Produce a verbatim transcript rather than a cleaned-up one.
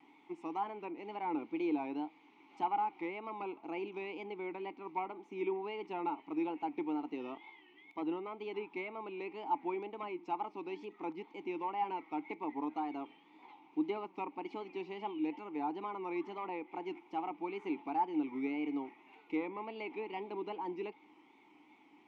സദാനന്ദൻ എന്നിവരാണ് പിടിയിലായത്. Chavara, K M M L, railway എന്നിവയുടെ ലെറ്റർ പാടും സീലും ഉപയോഗിച്ചാണ് പ്രതികൾ തട്ടിപ്പ് നടത്തിയത്. പതിനൊന്നാം തീയതി കെ എം എം എല്ലിലേക്ക് അപ്പോയിൻമെന്റുമായി ചവറ സ്വദേശി പ്രജിത്ത് എത്തിയതോടെയാണ് തട്ടിപ്പ് പുറത്തായത്. ഉദ്യോഗസ്ഥർ പരിശോധിച്ച ശേഷം ലെറ്റർ വ്യാജമാണെന്ന് അറിയിച്ചതോടെ പ്രജിത്ത് ചവറ പോലീസിൽ പരാതി നൽകുകയായിരുന്നു. കെ എം എം എല്ലിലേക്ക് രണ്ട് മുതൽ അഞ്ച് ലക്ഷം